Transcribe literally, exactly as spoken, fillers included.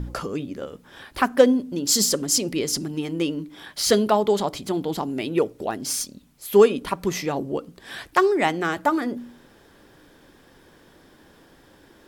可以了，它跟你是什么性别、什么年龄、身高多少、体重多少没有关系，所以他不需要问。当然啊，当然